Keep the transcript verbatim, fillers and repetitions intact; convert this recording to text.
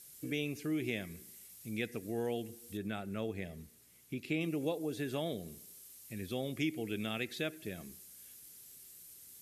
being through him, and yet the world did not know him. He came to what was his own, and his own people did not accept him.